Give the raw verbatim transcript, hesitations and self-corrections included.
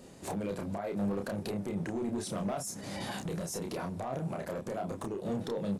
Formula terbaik memulakan kempen dua ribu sembilan belas dengan sedikit hambar manakala Perak berkelut untuk